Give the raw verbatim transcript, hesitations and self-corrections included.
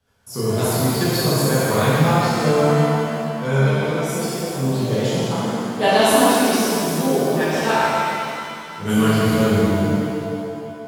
So, hast du Tipps von Steph Reinhardt, ähm, äh, repräsentiert von Motivation Punk? Ja, das natürlich sowieso, ja klar. Wenn manche Fragen